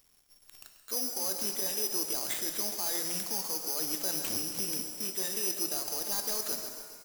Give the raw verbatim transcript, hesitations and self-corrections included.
中国地震烈度表是中华人民共和国一份评定地震烈度的国家标准。